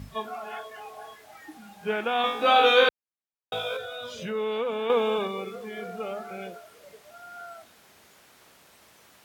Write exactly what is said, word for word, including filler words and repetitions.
دلم داره شور میزنه